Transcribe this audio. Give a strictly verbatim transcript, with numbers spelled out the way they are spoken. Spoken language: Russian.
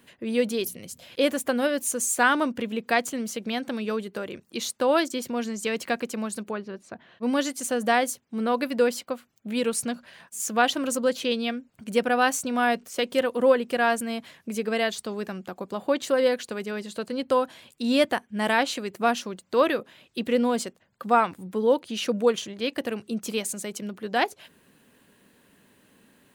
в ее деятельность. И это становится самым привлекательным сегментом ее аудитории. И что здесь можно сделать, как этим можно пользоваться? Вы можете создать много видосиков вирусных с вашим разоблачением, где про вас снимают всякие ролики разные, где говорят, что вы там такой плохой человек, что вы делаете что-то не то. И это наращивает вашу аудиторию и приносит к вам в блог еще больше людей, которым интересно за этим наблюдать.